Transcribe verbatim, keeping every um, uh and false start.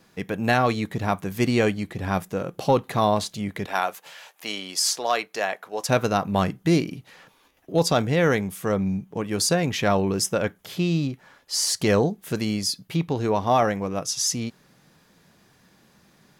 But now you could have the video, you could have the podcast, you could have the slide deck, whatever that might be. What I'm hearing from what you're saying, Shaul, is that a key skill for these people who are hiring, whether that's a C